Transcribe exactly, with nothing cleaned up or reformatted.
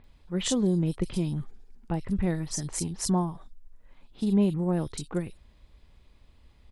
Richelieu made the king, by comparison, seem small. He made royalty great.